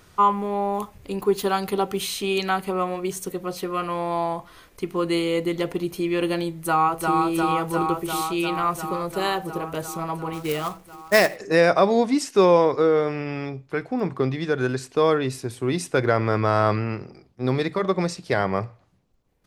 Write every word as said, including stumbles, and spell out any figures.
in cui c'era anche la piscina, che avevamo visto che facevano tipo de- degli aperitivi organizzati a bordo piscina. Secondo te potrebbe essere una buona idea? Eh, eh, avevo visto ehm, qualcuno condividere delle stories su Instagram, ma mm, non mi ricordo come si chiama.